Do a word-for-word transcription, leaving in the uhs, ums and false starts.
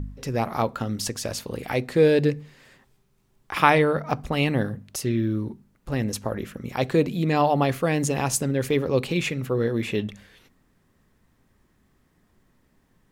to that outcome successfully. I could hire a planner to plan this party for me. I could email all my friends and ask them their favorite location for where we should